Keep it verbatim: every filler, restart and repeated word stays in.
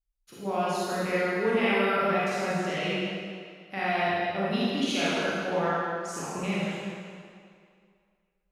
was for their one hour of exercise a day, uh, a weekly shower, or swapping out.